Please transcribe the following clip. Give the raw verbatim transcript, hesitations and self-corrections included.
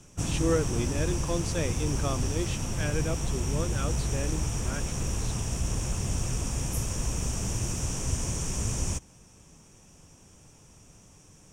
Assuredly, Ned and Conseil in combination added up to one outstanding matchmaker.